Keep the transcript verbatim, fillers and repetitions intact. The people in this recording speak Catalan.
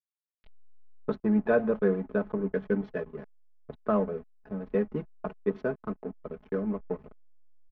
L'estimat de realitzar fabricació en sèrie, estalvi energètic per peça en comparació amb la corrent.